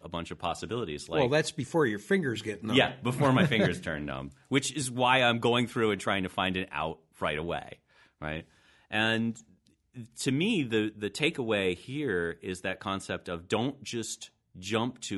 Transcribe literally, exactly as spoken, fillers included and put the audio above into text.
a bunch of possibilities. Like, well, that's before your fingers get numb. Yeah, before my fingers turn numb, which is why I'm going through and trying to find it out right away, right? And to me, the the takeaway here is that concept of don't just jump to